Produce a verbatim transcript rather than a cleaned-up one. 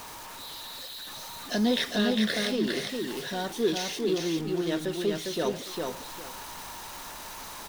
Yn eich barn chi, pa ddull yw'r un mwyaf effeithiol?